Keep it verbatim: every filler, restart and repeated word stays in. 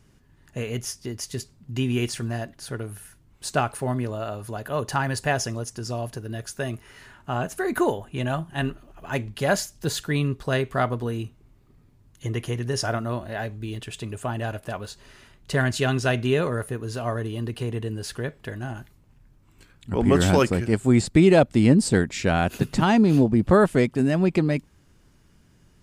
It's it's just deviates from that sort of stock formula of like, oh, time is passing, let's dissolve to the next thing. Uh, it's very cool, you know, and I guess the screenplay probably indicated this. I don't know. It'd be interesting to find out if that was Terrence Young's idea or if it was already indicated in the script or not. Well, much like, like if we speed up the insert shot, the timing will be perfect, and then we can make